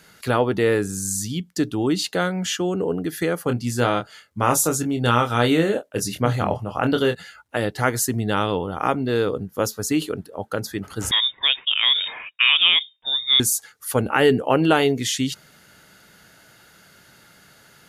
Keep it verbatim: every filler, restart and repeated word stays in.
ich glaube, der siebte Durchgang schon ungefähr von dieser Masterseminarreihe. Also ich mache ja auch noch andere äh, Tagesseminare oder Abende und was weiß ich und auch ganz viel in Präsenz. Von allen Online-Geschichten